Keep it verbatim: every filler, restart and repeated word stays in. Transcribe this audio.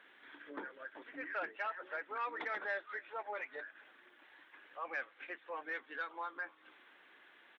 It's on top of it. Well, we're going to have pictures. I'll win again. I'm going to have a piss on me if you don't mind, man.